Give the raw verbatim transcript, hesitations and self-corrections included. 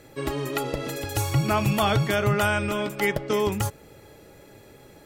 ನಮ್ಮ ಕರುಳನು ಕಿತ್ತು